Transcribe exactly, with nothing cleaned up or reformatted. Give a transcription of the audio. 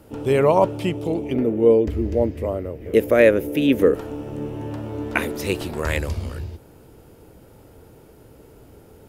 There are people in the world who want rhino. If I have a fever, I'm taking rhino horn.